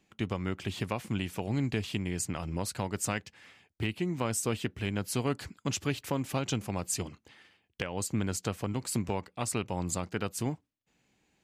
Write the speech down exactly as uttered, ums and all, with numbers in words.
über mögliche Waffenlieferungen der Chinesen an Moskau gezeigt. Peking weist solche Pläne zurück und spricht von Falschinformation. Der Außenminister von Luxemburg, Asselborn, sagte dazu: